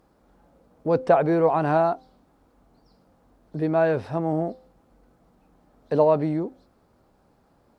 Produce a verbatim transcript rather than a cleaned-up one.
والتعبير عنها بما يفهمه الغبي